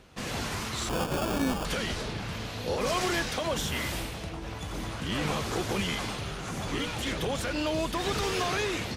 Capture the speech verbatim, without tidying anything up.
体荒ぶれ魂、今ここに一騎当選の男となれ。